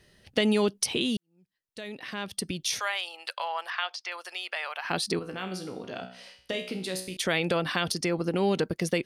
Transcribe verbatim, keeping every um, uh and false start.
then your team don't have to be trained on how to deal with an eBay order, how to deal with an Amazon order. They can just be trained on how to deal with an order because they